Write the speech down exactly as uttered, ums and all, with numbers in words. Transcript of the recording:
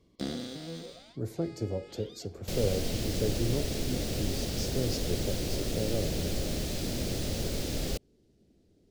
Reflective optics are preferred because they do not produce dispersive effects of their own.